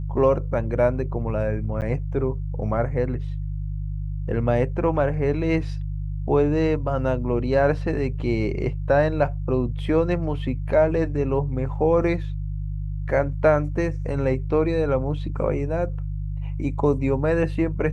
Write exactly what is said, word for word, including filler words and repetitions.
folclore tan grande como la del maestro Omar Geles. El maestro Omar Geles puede vanagloriarse de que está en las producciones musicales de los mejores cantantes en la historia de la música vallenata, y con Diomedes siempre